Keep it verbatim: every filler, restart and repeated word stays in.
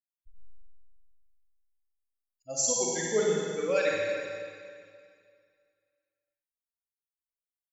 Особо прикольно разговаривать.